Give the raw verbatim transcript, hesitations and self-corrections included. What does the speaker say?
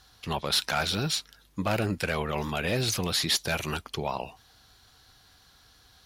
Les noves cases varen treure el marès de la cisterna actual.